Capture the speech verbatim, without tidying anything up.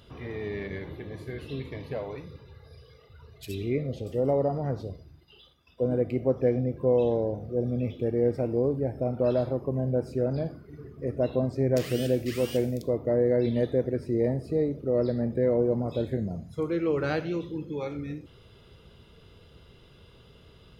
que tiene su vigencia hoy. Sí, nosotros elaboramos eso. Con el equipo técnico del Ministerio de Salud ya están todas las recomendaciones. Está a consideración el equipo técnico acá de Gabinete de Presidencia y probablemente hoy vamos a estar firmando. Sobre el horario puntualmente.